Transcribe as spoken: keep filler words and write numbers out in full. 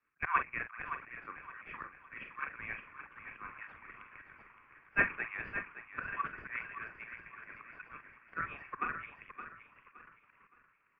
Now I get I like to have some short information right there. Second thing is, second thing is, one of the things that